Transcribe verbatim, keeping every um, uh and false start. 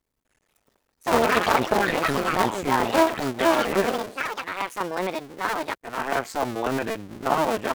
So yeah, that's what I'm talking about. So yeah, I have some limited knowledge. And I have some limited knowledge.